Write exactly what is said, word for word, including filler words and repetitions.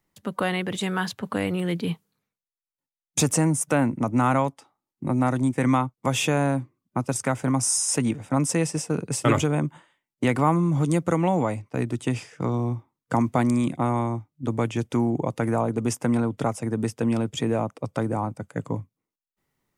spokojený, protože má spokojený lidi. Přece jen jste nadnárod, nadnárodní firma. Vaše mateřská firma sedí ve Francii, jestli se jestli dobře vím. Jak vám hodně promlouvají tady do těch uh, kampaní a do budžetů a tak dále, kde byste měli utrácet, kde byste měli přidat a tak dále, tak jako...